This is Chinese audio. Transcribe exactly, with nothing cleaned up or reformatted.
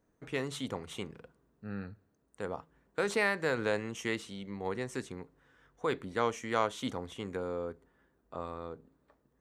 偏系统性的，嗯，对吧？可是现在的人学习某一件事情，会比较需要系统性的，呃，